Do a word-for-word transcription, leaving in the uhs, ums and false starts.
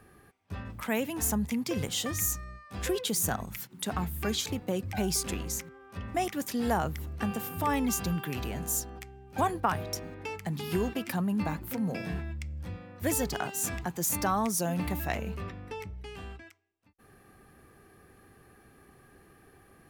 Craving something delicious? Treat yourself to our freshly baked pastries, made with love and the finest ingredients. One bite, and you'll be coming back for more. Visit us at the Style Zone Cafe.